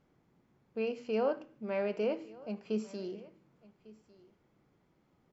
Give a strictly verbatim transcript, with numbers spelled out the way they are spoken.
Rayfield Meredith and Krissy